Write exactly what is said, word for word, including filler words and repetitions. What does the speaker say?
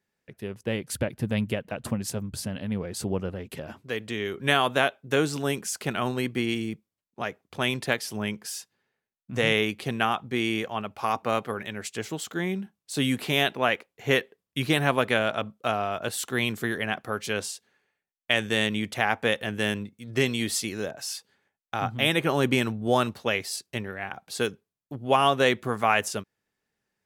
they expect to then get that twenty-seven percent anyway. So what do they care? They do. Now that those links can only be like plain text links. Mm-hmm. They cannot be on a pop-up or an interstitial screen. So you can't like hit, you can't have like a, a, a screen for your in-app purchase and then you tap it and then, then you see this. Uh, mm-hmm. And it can only be in one place in your app. So while they provide some